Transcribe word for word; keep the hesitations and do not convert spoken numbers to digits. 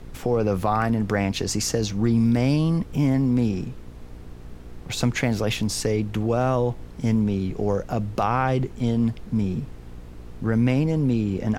for the vine and branches. He says, remain in me. Or some translations say, dwell in me, or abide in me. Remain in me, and